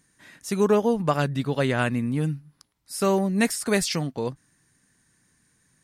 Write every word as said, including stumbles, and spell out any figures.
Siguro ako baka di ko kayanin yun. So, next question ko.